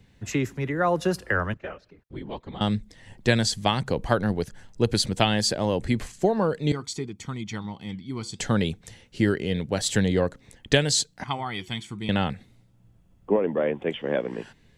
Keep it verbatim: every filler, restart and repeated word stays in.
Chief Meteorologist Aaron Minkowski. We welcome um, Dennis Vacco, partner with Lippis Mathias L L P, former New York State Attorney General and U S Attorney here in Western New York. Dennis, how are you? Thanks for being on. Good morning, Brian. Thanks for having me.